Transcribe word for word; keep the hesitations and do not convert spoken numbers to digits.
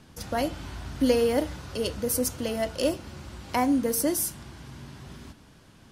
by player A. This is player A and this is